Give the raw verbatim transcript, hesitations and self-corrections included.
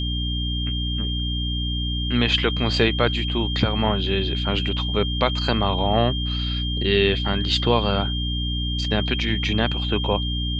Oui. Mais je le conseille pas du tout, clairement. J'ai, j'ai- enfin, je le trouvais pas très marrant. Et enfin, l'histoire, euh, c'était un peu du, du n'importe quoi.